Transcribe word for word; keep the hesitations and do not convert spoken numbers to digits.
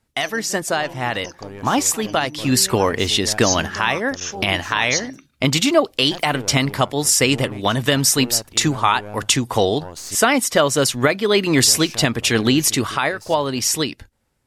Ever since I've had it, my Sleep I Q score is just going higher and higher. And did you know eight out of ten couples say that one of them sleeps too hot or too cold? Science tells us regulating your sleep temperature leads to higher quality sleep.